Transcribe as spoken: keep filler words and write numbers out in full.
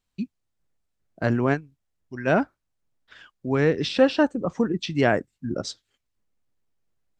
الوان كلها، والشاشه هتبقى فول اتش دي عادي للاسف.